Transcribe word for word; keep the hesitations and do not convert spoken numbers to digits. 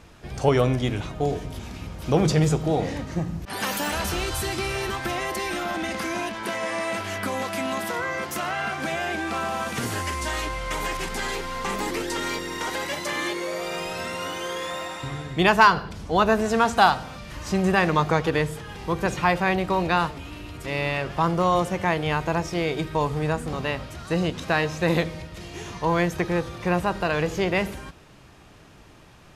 더 연기를 하고 너무 재밌었고皆さんお待たせしました。新時代の幕開けです。僕たちハイファイユニコーンが、えー、バンド世界に新しい一歩を踏み出すので、ぜひ期待して応援してくれ、くださったら嬉しいです。